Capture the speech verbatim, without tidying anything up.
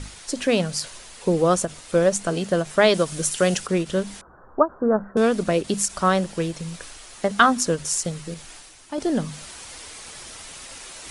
Citrinus, who was at first a little afraid of the strange creature, was reassured by its kind greeting, and answered simply, "I don't know."